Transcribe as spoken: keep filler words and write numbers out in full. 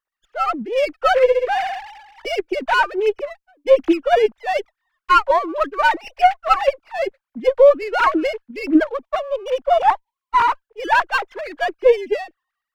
सब भेट करे ई किताबनी के देखी करे छै आ ओ मोटवानी के कहै छै जे वो विवाह में विघ्न उत्पन्न नहीं करे आ इलाका छोड़ कर चल जाए।